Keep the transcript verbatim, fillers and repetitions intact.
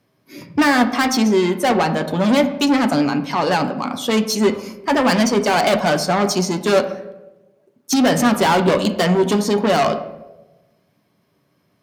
那他其实在玩的途中，因为毕竟他长得蛮漂亮的嘛，所以其实他在玩那些交友 App 的时候，其实就基本上只要有一登录，就是会有